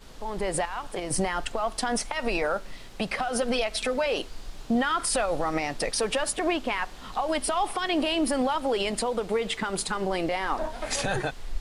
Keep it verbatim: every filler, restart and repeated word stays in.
Pont des Arts is now twelve tons heavier because of the extra weight. Not so romantic. So just to recap, oh, it's all fun and games and lovely until the bridge comes tumbling down.